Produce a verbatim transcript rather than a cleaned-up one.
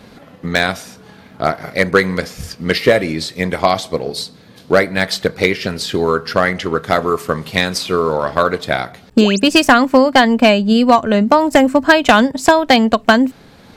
meth uh, and bring machetes into hospitals right next to patients who are trying to recover from cancer or a heart attack. 而 B C 省府近期已獲聯邦政府批准修訂毒品